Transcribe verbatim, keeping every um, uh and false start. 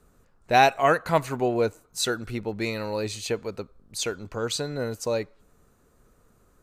that aren't comfortable with certain people being in a relationship with a certain person. And it's like,